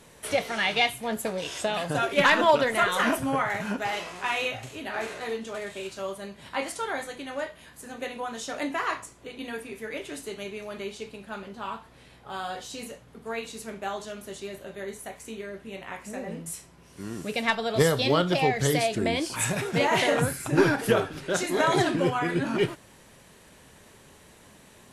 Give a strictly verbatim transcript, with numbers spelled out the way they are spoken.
It's different, I guess, once a week. So, so yeah, I'm older now. Sometimes more, but I, you know, I, I enjoy her facials, and I just told her, I was like, you know what, since I'm going to go on the show. In fact, you know, if you if you're interested, maybe one day she can come and talk. Uh, she's great. She's from Belgium, so she has a very sexy European accent. Mm. Mm. We can have a little skincare segment. Yes. She's Belgian born.